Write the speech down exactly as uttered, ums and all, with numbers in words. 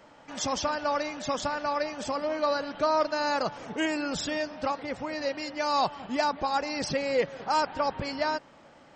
San Lorenzo, San Lorenzo luego del córner, il centro che fu di Miño y aparece atropellando.